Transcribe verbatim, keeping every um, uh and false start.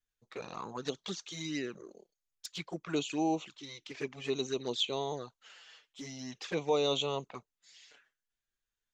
Donc, euh, on va dire tout ce qui, euh, ce qui coupe le souffle, qui, qui fait bouger les émotions, euh, qui te fait voyager un peu.